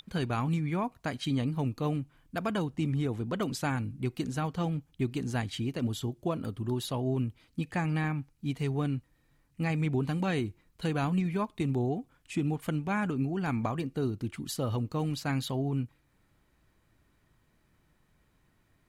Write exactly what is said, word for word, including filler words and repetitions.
Thời báo New York tại chi nhánh Hồng Kông đã bắt đầu tìm hiểu về bất động sản, điều kiện giao thông, điều kiện giải trí tại một số quận ở thủ đô Seoul như Gangnam, Itaewon. Ngày mười bốn tháng bảy, Thời báo New York tuyên bố chuyển một phần ba đội ngũ làm báo điện tử từ trụ sở Hồng Kông sang Seoul.